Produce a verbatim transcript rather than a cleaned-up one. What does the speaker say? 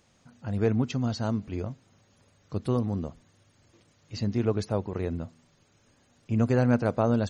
a nivel mucho más amplio con todo el mundo y sentir lo que está ocurriendo. Y no quedarme atrapado en las